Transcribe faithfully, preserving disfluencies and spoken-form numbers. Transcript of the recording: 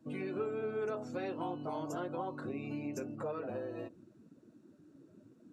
Tu veux leur faire entendre un grand cri de colère.